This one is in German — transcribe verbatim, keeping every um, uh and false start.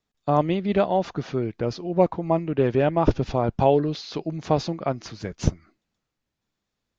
Armee wieder aufgefüllt, das Oberkommando der Wehrmacht befahl Paulus zur Umfassung anzusetzen.